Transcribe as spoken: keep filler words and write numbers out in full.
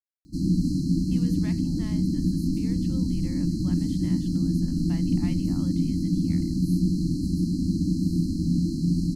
He was recognized as the spiritual leader of Flemish nationalism by the ideology's adherents.